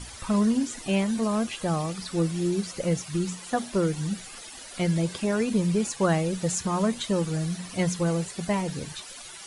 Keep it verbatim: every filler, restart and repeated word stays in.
Ponies and large dogs were used as beasts of burden, and they carried in this way the smaller children as well as the baggage.